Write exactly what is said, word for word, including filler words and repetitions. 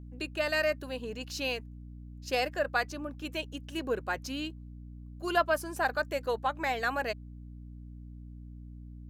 गड्डी केल्या रे तुवें ही रिक्षेंत? शॅर करपाची म्हूण कितें इतली भरपाची? कुलो पासून सारको तेंकोवपाक मेळना मरे.